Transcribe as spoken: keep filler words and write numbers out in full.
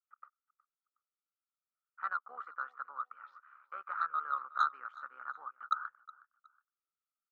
Hän on kuusitoistavuotias, eikä hän ole ollut aviossa vielä vuottakaan.